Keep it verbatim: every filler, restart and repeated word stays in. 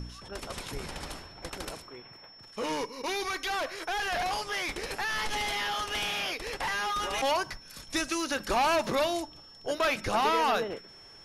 Let's upgrade. Let's upgrade. Oh, oh my god! Adam, help me! Adam, help me! Help me! Fuck! This dude's a god, bro! Oh my god!